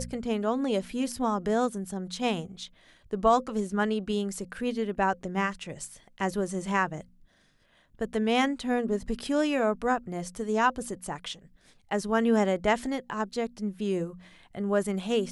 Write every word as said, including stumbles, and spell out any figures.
contained only a few small bills and some change, the bulk of his money being secreted about the mattress, as was his habit. But the man turned with peculiar abruptness to the opposite section, as one who had a definite object in view and was in haste